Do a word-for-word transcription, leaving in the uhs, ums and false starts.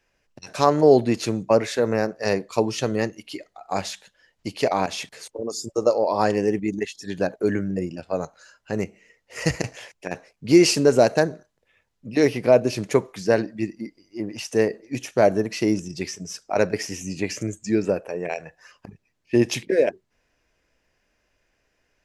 Kanlı olduğu için barışamayan, e, kavuşamayan iki aşk, iki aşık. Sonrasında da o aileleri birleştirirler ölümleriyle falan. Hani yani girişinde zaten diyor ki kardeşim çok güzel bir i- i- işte üç perdelik şey izleyeceksiniz. Arabesk izleyeceksiniz diyor zaten yani. Hani şey çıkıyor ya.